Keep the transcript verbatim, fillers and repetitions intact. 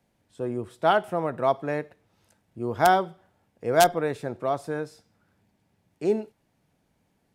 So, you start from a droplet, you have evaporation process in